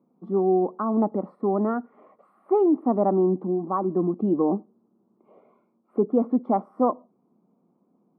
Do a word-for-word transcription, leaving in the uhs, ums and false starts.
a una persona senza veramente un valido motivo? Se ti è successo,